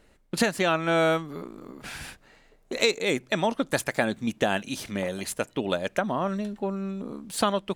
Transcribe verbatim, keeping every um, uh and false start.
Sen sijaan ei, ei, en mä usko, että tästäkään nyt mitään ihmeellistä tulee. Tämä on niin kuin sanottu